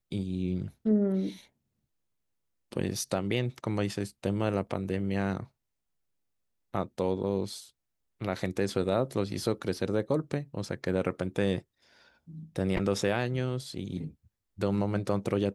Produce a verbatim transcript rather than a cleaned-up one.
Y Mm, pues también, como dices, tema de la pandemia a todos, la gente de su edad los hizo crecer de golpe, o sea que de repente tenían doce años y de un momento a otro ya